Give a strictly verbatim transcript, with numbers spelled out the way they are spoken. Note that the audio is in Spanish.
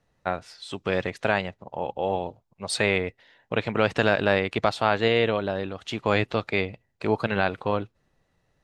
súper extrañas, ¿no? O, o, no sé, por ejemplo, esta la, la de qué pasó ayer o la de los chicos estos que, que buscan el alcohol.